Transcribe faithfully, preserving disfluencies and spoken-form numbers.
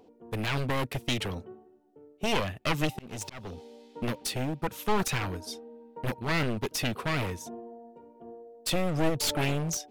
the Naumburg Cathedral. Here, everything is double. Not two, but four towers. Not one, but two choirs. Two rood screens,